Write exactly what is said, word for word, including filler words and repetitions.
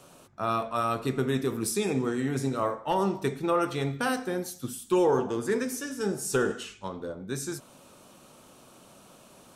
uh, uh, capability of Lucene, and we're using our own technology and patents to store those indexes and search on them. This is